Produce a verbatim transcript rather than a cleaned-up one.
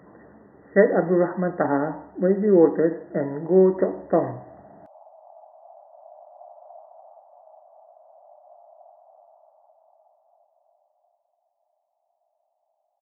Syed Abdul Rahman Taha, Wendy Walters, and Goh Chok Tong.